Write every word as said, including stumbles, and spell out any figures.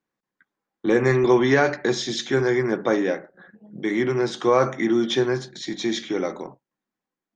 Lehenengo biak ez zizkion egin epaileak, begirunezkoak iruditzen ez zitzaizkiolako.